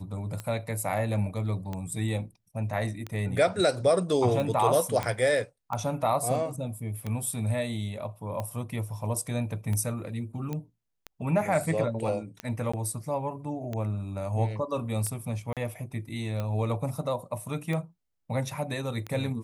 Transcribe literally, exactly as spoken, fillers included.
ودخلك كاس عالم وجاب لك برونزيه، فانت عايز ايه تاني؟ جاب لك برضو عشان بطولات تعصب وحاجات. عشان تعصب اه مثلا في في نص نهائي أف- افريقيا، فخلاص كده انت بتنسى له القديم كله. ومن ناحيه على فكره، بالظبط. هو اه ال... انت لو بصيت لها برضه، هو ال... هو مم. القدر بينصفنا شويه في حته ايه. هو لو كان خد أف- افريقيا ما كانش حد يقدر مم. يتكلم